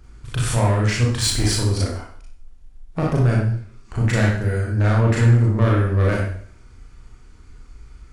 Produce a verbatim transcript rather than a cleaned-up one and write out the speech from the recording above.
Defarge looked as peaceful as ever. But the men who drank there now were dreaming of murder and revenge.